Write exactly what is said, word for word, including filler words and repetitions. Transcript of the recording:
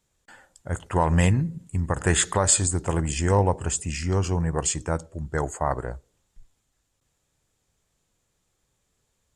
Actualment imparteix classes de televisió a la prestigiosa Universitat Pompeu Fabra.